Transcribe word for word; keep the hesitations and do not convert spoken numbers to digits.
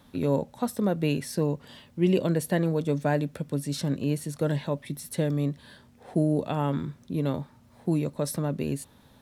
your customer base. So really understanding what your value proposition is is going to help you determine who, um, you know, who your customer base